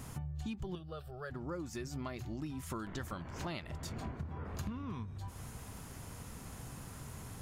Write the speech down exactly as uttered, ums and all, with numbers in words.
People who love red roses might leave for a different planet. Hmm.